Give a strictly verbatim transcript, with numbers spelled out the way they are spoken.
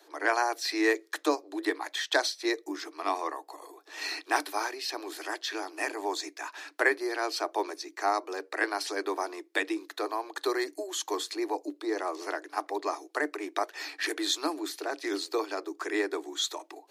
relácie Kto bude mať šťastie už mnoho rokov. Na tvári sa mu zračila nervozita. Predieral sa pomedzi káble, prenasledovaný Paddingtonom, ktorý úzkostlivo upieral zrak na podlahu pre prípad, že by znovu stratil z dohľadu Kriedovú stopu.